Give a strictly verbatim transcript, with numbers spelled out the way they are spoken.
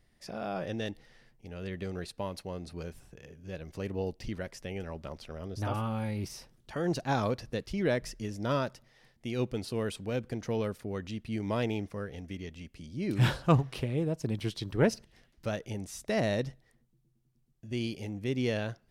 Uh, and then, you know, they're doing response ones with that inflatable T-Rex thing, and they're all bouncing around and stuff. Nice. Turns out that T-Rex is not the open source web controller for G P U mining for NVIDIA G P Us. Okay, that's an interesting twist. But instead, the NVIDIA